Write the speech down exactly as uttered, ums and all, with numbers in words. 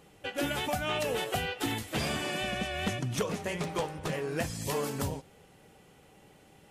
¡Teléfono! Yo tengo un teléfono.